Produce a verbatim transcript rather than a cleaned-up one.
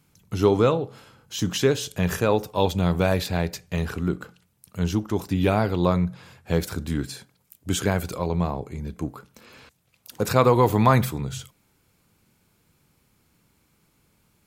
Zowel succes en geld als naar wijsheid en geluk. Een zoektocht die jarenlang heeft geduurd. Ik beschrijf het allemaal in het boek. Het gaat ook over mindfulness.